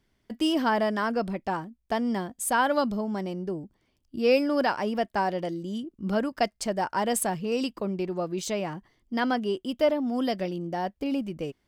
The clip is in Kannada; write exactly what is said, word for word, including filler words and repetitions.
ಪ್ರತೀಹಾರ ನಾಗಭಟ ತನ್ನ ಸಾರ್ವಭೌಮನೆಂದು ಏಳುನೂರ ಐವತ್ತಾರರಲ್ಲಿ ಭರುಕಚ್ಛದ ಅರಸ ಹೇಳಿಕೊಂಡಿರುವ ವಿಷಯ ನಮಗೆ ಇತರ ಮೂಲಗಳಿಂದ ತಿಳಿದಿದೆ.